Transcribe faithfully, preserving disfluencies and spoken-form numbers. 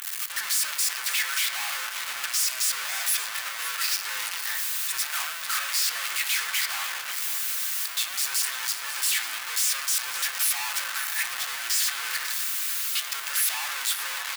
Very sensitive church matter that we see so often in America today is an un-Christ-like church matter. Jesus in his ministry was sensitive to the Father and the Holy Spirit. He did the Father's will